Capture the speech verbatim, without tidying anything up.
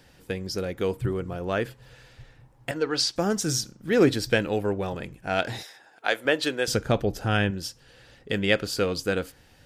things that I go through in my life. And the response has really just been overwhelming. Uh, I've mentioned this a couple times in the episodes that if